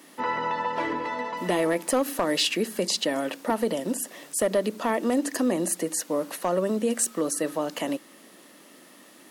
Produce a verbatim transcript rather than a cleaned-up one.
Director of Forestry Fitzgerald Providence said the department commenced its work following the explosive volcanic